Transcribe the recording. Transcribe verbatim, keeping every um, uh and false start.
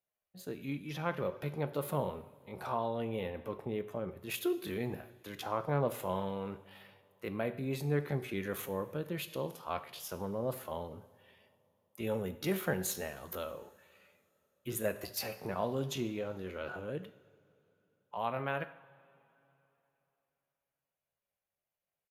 So you you talked about picking up the phone and calling in and booking the appointment. They're still doing that. They're talking on the phone. They might be using their computer for it, but they're still talking to someone on the phone. The only difference now, though, is that the technology under the hood automatic